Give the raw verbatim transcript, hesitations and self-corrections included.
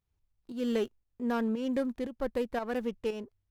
இல்லை, நான் மீண்டும் திருப்பத்தை தவறவிட்டேன்.